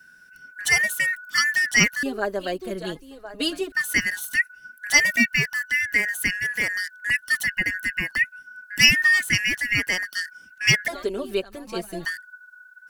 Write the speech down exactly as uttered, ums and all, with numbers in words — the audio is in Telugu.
జనసేన హిందూ జాతీయవాద వైఖరిని బీజేపీ సవరిస్తూ జనతా పార్టీతో తన సంబంధాన్ని నొక్కిచెప్పడంతో పాటు కేంద్రీయ సమాజ వేదానికి మద్దతును వ్యక్తం చేసింది.